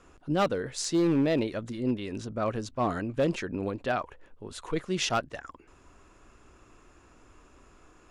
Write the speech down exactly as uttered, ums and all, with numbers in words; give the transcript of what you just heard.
Another, seeing many of the Indians about his barn, ventured and went out, but was quickly shot down.